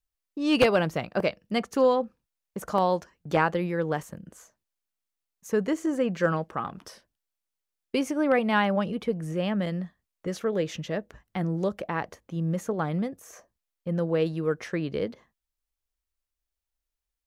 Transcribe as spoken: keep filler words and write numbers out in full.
You get what I'm saying. Okay, next tool is called Gather Your Lessons. So this is a journal prompt. Basically, right now, I want you to examine this relationship and look at the misalignments in the way you were treated.